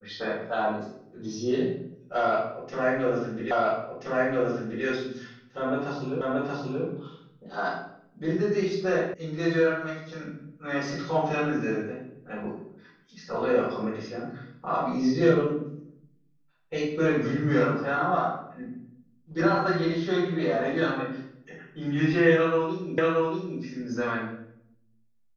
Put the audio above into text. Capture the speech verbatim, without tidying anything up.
işte em, diziyi. E, Prime'dadır biliyorsun. Prime'da takılıyorum. Ya biri de işte İngilizce öğrenmek için e, sitcom falan izledi. Hani bu işte oluyor ya, komedi falan. Abi izliyorum. Pek böyle gülmüyorum falan ama hani biraz da gelişiyor gibi ya. Ne diyorsun? Hani İngilizceye yaradı oluyor mu film izlemenin?